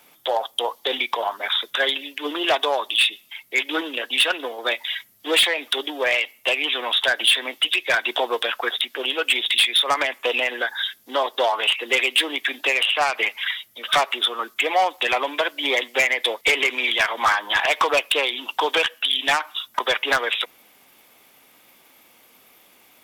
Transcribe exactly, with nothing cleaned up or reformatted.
porto dell'e-commerce. Tra il duemiladodici e il duemiladiciannove duecentodue ettari sono stati cementificati proprio per questi poli logistici solamente nel nord-ovest. Le regioni più interessate infatti sono il Piemonte, la Lombardia, il Veneto e l'Emilia Romagna. Ecco perché in copertina, copertina questo